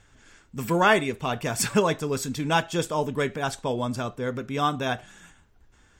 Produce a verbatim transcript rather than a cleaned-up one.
the variety of podcasts I like to listen to, not just all the great basketball ones out there, but beyond that,